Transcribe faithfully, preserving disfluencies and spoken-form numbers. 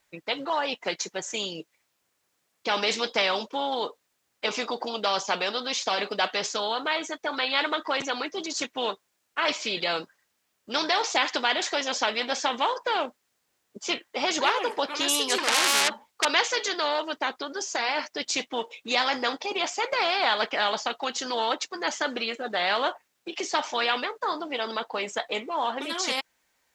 muito egóica, tipo assim, que ao mesmo tempo eu fico com dó sabendo do histórico da pessoa, mas eu também era uma coisa muito de tipo, ai filha, não deu certo várias coisas na sua vida, só volta, se resguarda é, um pouquinho, tá? Começa de novo, tá tudo certo, tipo, e ela não queria ceder, ela, ela só continuou, tipo, nessa brisa dela, e que só foi aumentando, virando uma coisa enorme, não, tipo, é.